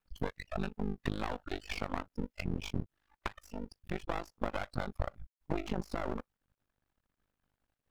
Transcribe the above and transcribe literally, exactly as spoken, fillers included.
wirklich einen unglaublich charmanten englischen Akzent. Viel Spaß bei der aktuellen Folge. We can start with